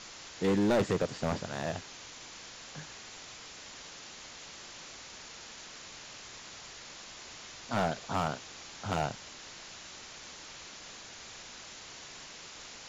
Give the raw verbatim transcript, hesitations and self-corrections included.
えらい生活してましたね。はい、はい、はい。